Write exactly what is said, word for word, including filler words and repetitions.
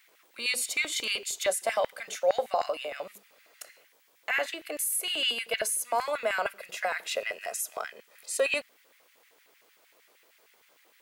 We use two sheets just to help control volume. As you can see, you get a small amount of contraction in this one. So you